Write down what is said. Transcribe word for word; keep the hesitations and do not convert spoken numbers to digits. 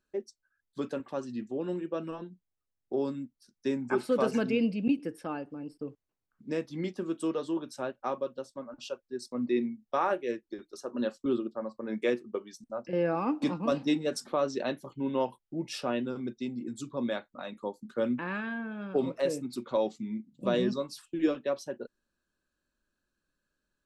wird dann quasi die Wohnung übernommen und denen wird Ach so, quasi, dass man denen die Miete zahlt, meinst du? Ne, die Miete wird so oder so gezahlt, aber dass man anstatt, dass man denen Bargeld gibt, das hat man ja früher so getan, dass man denen Geld überwiesen hat, ja, gibt aha. man denen jetzt quasi einfach nur noch Gutscheine, mit denen die in Supermärkten einkaufen können, ah, um okay. Essen zu kaufen, weil mhm. sonst früher gab es halt